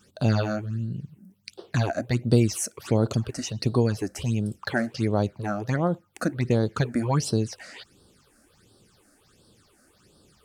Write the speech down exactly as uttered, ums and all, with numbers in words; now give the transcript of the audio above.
um, a, a big base for competition to go as a team currently right now. There are could be there could be horses